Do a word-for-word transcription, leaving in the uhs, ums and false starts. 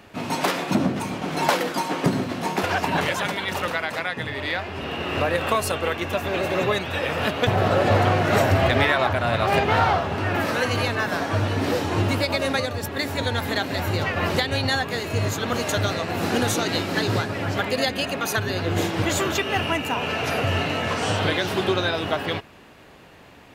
Si viese al ministro cara a cara, ¿qué le diría? Varias cosas, pero aquí está Pedro que lo cuente. Que mire a la cara de la gente. No le diría nada. Dice que no hay mayor desprecio que no hacer aprecio. Ya no hay nada que decir, eso lo hemos dicho todo. No nos oye, da igual. A partir de aquí hay que pasar de ellos. Es un sinvergüenza. ¿Cree que el futuro de la educación